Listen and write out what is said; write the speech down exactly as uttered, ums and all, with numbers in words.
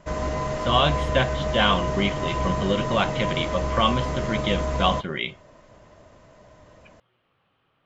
Zog stepped down briefly from political activity but promised to forgive Valtteri.